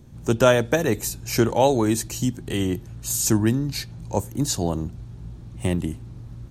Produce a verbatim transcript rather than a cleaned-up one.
The diabetics should always keep a syringe of insulin handy.